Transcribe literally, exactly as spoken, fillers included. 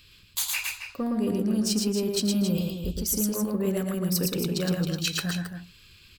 Kongo erimu ekibira ekinene ekisinga okubeeramu emisota egya buli kika.